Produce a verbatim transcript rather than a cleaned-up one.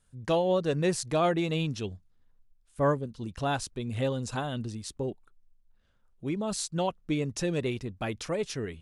God and this guardian angel," fervently clasping Helen's hand as he spoke. "We must not be intimidated by treachery.